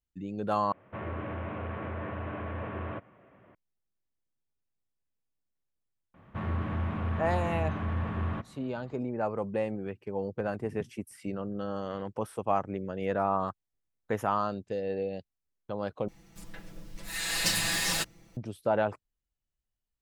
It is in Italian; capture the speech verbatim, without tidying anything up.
link da... Eh, sì, anche lì mi dà problemi perché comunque tanti esercizi non, non posso farli in maniera pesante, diciamo, ecco, aggiustare al